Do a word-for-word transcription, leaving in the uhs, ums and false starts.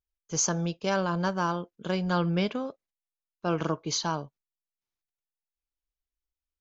De Sant Miquel a Nadal reina el mero pel roquissal.